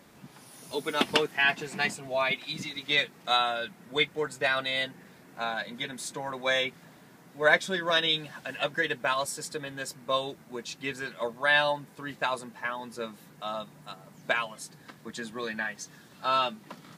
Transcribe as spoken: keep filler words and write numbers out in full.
Open up both hatches nice and wide, easy to get uh, wakeboards down in uh, and get them stored away. We're actually running an upgraded ballast system in this boat, which gives it around three thousand pounds of, of uh, ballast, which is really nice. Um,